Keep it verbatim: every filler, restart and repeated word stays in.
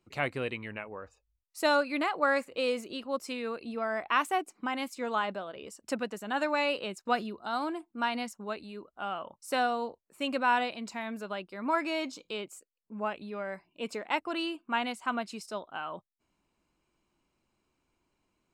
calculating your net worth? So your net worth is equal to your assets minus your liabilities. To put this another way, it's what you own minus what you owe. So think about it in terms of like your mortgage. It's what your it's your equity minus how much you still owe.